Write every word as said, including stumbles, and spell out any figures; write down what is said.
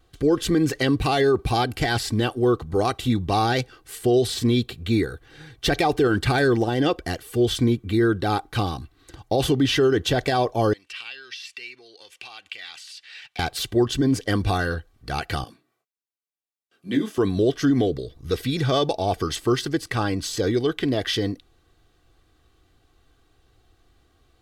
Sportsman's Empire Podcast Network, brought to you by Full Sneak Gear. Check out their entire lineup at full sneak gear dot com. Also be sure to check out our entire stable of podcasts at sportsmans empire dot com. New from Moultrie Mobile, the Feed Hub offers first-of-its-kind cellular connection